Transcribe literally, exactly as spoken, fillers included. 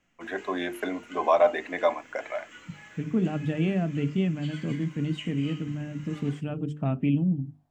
मुझे तो ये फ़िल्म दोबारा देखने का मन कर रहा है। बिल्कुल, आप जाइए, आप देखिए। मैंने तो अभी फिनिश करी है, तो मैं तो सोच रहा कुछ खा पी लूँ।